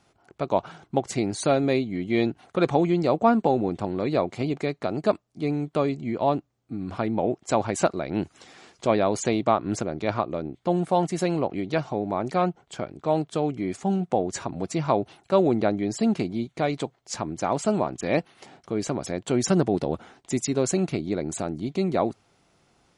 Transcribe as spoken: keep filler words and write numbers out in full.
不過目前尚未如願，佢哋抱怨有關部門同旅遊企業嘅緊急應對預案唔係冇就係失靈。再有四百五十人嘅客輪東方之星六月一號晚間長江遭遇風暴沉沒之後，救援人員星期二繼續尋找生還者。據新華社最新嘅報導，截至到星期二凌晨已經有